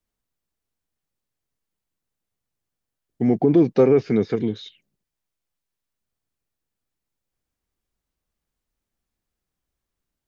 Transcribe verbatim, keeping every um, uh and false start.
¿Cómo cuánto te tardas en hacerlos?